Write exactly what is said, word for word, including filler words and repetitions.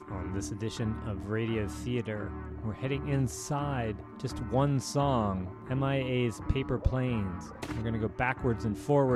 On this edition of Radio Theater, we're heading inside just one song, M I A's Paper Planes. We're going to go backwards and forwards